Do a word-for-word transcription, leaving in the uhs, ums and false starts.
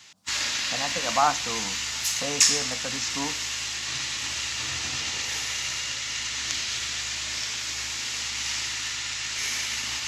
Can I take a bus to Fayhill Methodist School?